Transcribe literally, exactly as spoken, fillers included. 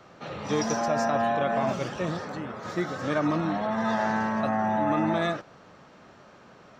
जो एक अच्छा साफ सुथरा काम करते हैं जी, ठीक है। मेरा मन मन में